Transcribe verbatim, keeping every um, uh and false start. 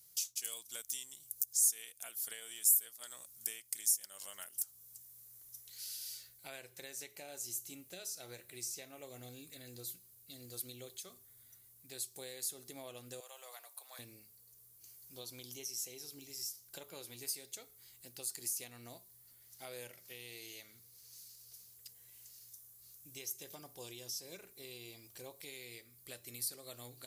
Joel Platini. C. Alfredo Di Stéfano. D. Cristiano Ronaldo. A ver, tres décadas distintas. A ver, Cristiano lo ganó en el, dos, en el dos mil ocho. Después su último Balón de Oro lo ganó como en dos mil dieciséis, dos mil diecisiete, creo que dos mil dieciocho. Entonces Cristiano no. A ver, eh, Di Stéfano podría ser. Eh, creo que Platini se lo ganó,